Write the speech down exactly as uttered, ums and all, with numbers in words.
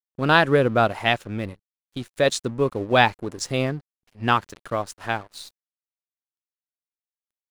When I had read about a half a minute, he fetched the book a whack with his hand and knocked it across the house.